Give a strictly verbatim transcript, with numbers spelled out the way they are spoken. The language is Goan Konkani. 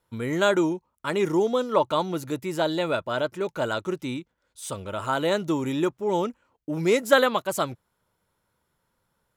तमिळनाडू आनी रोमन लोकांमजगतीं जाल्ल्या वेपारांतल्यो कलाकृती संग्रहालयांत दवरिल्ल्यो पळोवन उमेद जाल्या म्हाका सामकी.